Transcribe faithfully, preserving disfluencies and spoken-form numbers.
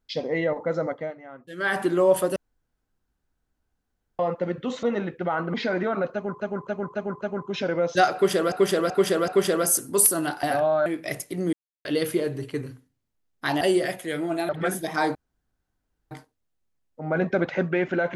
الشرقيه وكذا مكان يعني. سمعت اللي هو فتح. اه انت بتدوس فين؟ اللي بتبقى عند مشري دي، ولا بتاكل بتاكل بتاكل بتاكل بتاكل كشري بس؟ لا كشري بس، كشري بس، كشري بس، كشري بس. بص انا يعني اه. بيبقى تقيل، بيبقى ليا فيه قد كده. يعني اي اكل عموما يعني امال بحس بحاجه. امال انت بتحب ايه في الاكل؟